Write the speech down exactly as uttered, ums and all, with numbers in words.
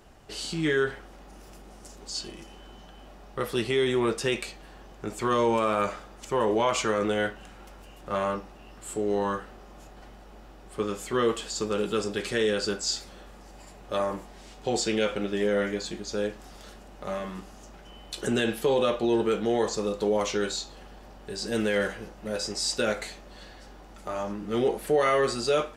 Here, let's see, roughly here, you want to take and throw uh, throw a washer on there uh, for for the throat, so that it doesn't decay as it's um, pulsing up into the air, I guess you could say. Um, and then fill it up a little bit more so that the washer is, is in there nice and stuck. Um, and four hours is up.